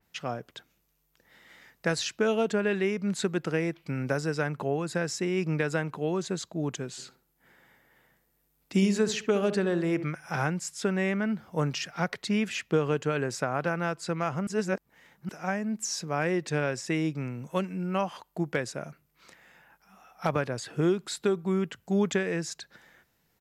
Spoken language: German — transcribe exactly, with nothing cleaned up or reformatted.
schreibt: Das spirituelle Leben zu betreten, das ist ein großer Segen, das ist ein großes Gutes. Dieses spirituelle Leben ernst zu nehmen und aktiv spirituelle Sadhana zu machen, ist ein zweiter Segen und noch gut besser. Aber das höchste Gut, Gute ist,